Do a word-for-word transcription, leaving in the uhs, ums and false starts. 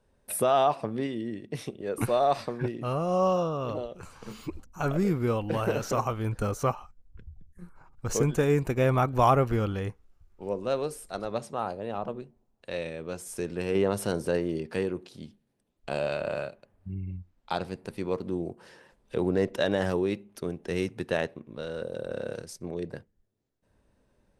صاحبي يا صاحبي. آه آه. حبيبي والله يا صاحبي، انت صح. بس انت قول. ايه، انت جاي معاك بعربي ولا ايه؟ والله بص انا بسمع اغاني عربي، آه بس اللي هي مثلا زي كايروكي. آه مم. عارف انت في برضو اغنية انا هويت وانتهيت بتاعت آه اسمه ايه ده،